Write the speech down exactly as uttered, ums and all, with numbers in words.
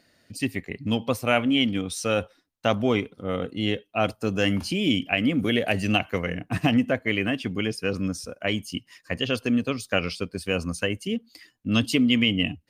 спецификой, но по сравнению с тобой э, и ортодонтией они были одинаковые. Они так или иначе были связаны с ай ти. Хотя сейчас ты мне тоже скажешь, что ты связана с ай ти, но тем не менее,